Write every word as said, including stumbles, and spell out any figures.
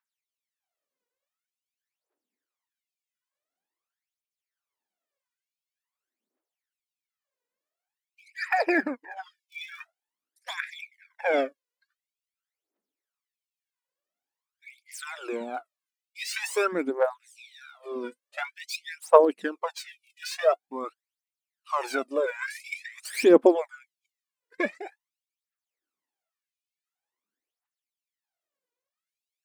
Güzeldi ya. Bir şey sevmedim yalnız. Iıı, kendi içinde sağ kempaçı bir şey yaptılar. Harcadılar ya. Hiçbir şey yapamadı.